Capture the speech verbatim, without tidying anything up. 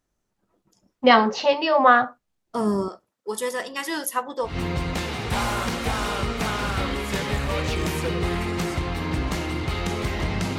两千六吗？呃，我觉得应该就是差不多。